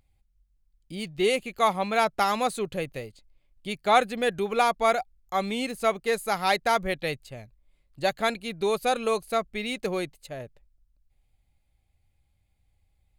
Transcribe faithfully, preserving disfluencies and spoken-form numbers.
ई देखि कऽ हमरा तामस उठैत अछि कि कर्जमे डूबला पर अमीरसभकेँ सहायता भेटैत छनि जखन कि दोसर लोकसभ पीड़ित होइत छथि।